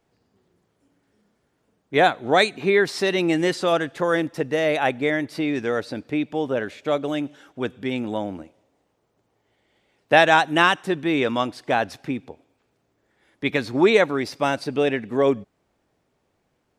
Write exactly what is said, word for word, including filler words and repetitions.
Yeah, right here sitting in this auditorium today, I guarantee you there are some people that are struggling with being lonely. That ought not to be amongst God's people, because we have a responsibility to grow